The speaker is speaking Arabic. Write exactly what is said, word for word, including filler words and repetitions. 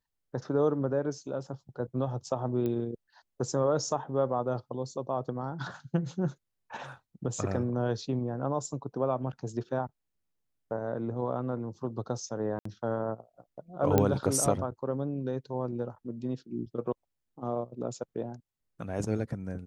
كانت في دوري المدارس للأسف، وكانت من واحد صاحبي، بس ما بقاش صاحبي بقى بعدها، خلاص قطعت معاه. بس آه. كان غشيم يعني. أنا أصلا كنت بلعب مركز دفاع، اللي هو أنا اللي المفروض بكسر يعني، فأنا هو اللي اللي داخل أقطع كسر. الكورة منه، لقيت هو اللي راح مديني في ال- في الركبة. اه للأسف يعني. انا عايز اقول لك ان